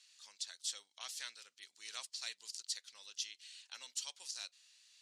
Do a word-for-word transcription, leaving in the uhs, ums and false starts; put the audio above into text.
contact. So I found that a bit weird. I've played with the technology, and on top of that,